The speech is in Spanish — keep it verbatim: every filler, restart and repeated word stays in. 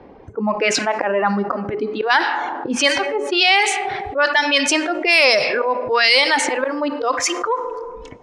como que es una carrera muy competitiva, y siento que sí es, pero también siento que lo pueden hacer ver muy tóxico,